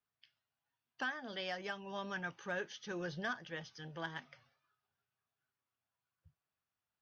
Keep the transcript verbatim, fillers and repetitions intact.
Finally, a young woman approached who was not dressed in black.